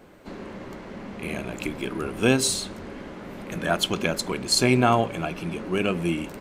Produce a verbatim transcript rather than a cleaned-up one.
And I can get rid of this, and that's what that's going to say now, and I can get rid of the